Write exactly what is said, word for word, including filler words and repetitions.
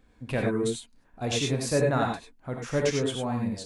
Caderousse, I should have said not, how treacherous wine is.